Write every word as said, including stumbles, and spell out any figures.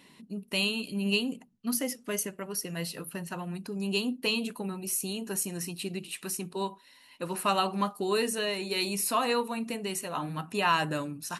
Não tem, ninguém, não sei se vai ser pra você, mas eu pensava muito, ninguém entende como eu me sinto, assim, no sentido de, tipo assim, pô, eu vou falar alguma coisa e aí só eu vou entender, sei lá, uma piada, um